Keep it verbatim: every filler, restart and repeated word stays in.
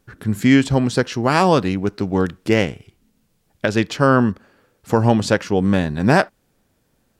who confused homosexuality with the word gay as a term for homosexual men. And that